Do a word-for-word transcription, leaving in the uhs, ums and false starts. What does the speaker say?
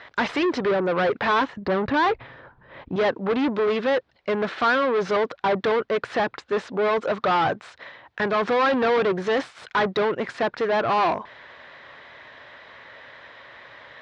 I seem to be on the right path, don't I? Yet, would you believe it? In the final result, I don't accept this world of gods. And although I know it exists, I don't accept it at all.